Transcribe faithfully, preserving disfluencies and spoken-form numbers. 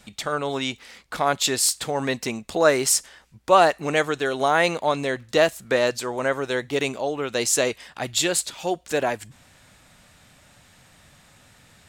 eternally conscious, tormenting place. But whenever they're lying on their deathbeds or whenever they're getting older, they say, I just hope that I've